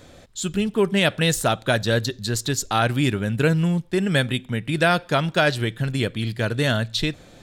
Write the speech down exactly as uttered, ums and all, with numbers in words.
supreme court ਨੇ ਆਪਣੇ ਸਾਬਕਾ ਜੱਜ ਜਸਟਿਸ ਆਰ ਵੀ ਰਵਿੰਦਰਨ ਨੂੰ ਤਿੰਨ ਮੈਂਬਰੀ ਕਮੇਟੀ ਦਾ ਕੰਮਕਾਜ ਵੇਖਣ ਦੀ ਅਪੀਲ ਕਰਦਿਆਂ ਛੇ